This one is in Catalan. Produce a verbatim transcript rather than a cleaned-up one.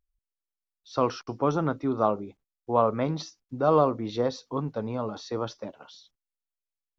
Se'l suposa natiu d'Albi, o almenys de l'Albigès on tenia les seves terres.